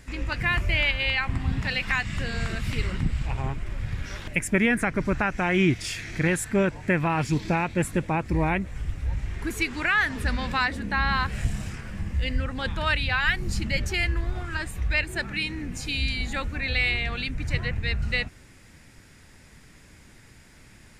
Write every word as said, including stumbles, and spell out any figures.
Din păcate am încălecat firul. Aha. Experiența căpătată aici, crezi că te va ajuta peste patru ani? Cu siguranță mă va ajuta în următorii ani și de ce nu, sper să prind și Jocurile Olimpice de pe de